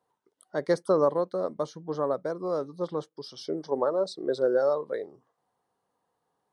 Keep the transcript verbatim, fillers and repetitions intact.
Aquesta derrota va suposar la pèrdua de totes les possessions romanes més enllà del Rin.